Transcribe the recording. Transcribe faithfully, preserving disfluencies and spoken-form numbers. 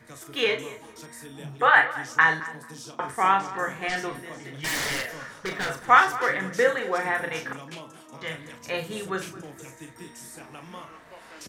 skits, but I Prosper handled this the G well, because Prosper and Billy were having a conversation, and he was